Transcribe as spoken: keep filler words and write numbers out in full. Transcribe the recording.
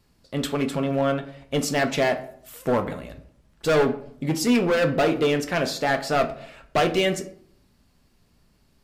in twenty twenty-one, and Snapchat four million. So you can see where ByteDance kind of stacks up. ByteDance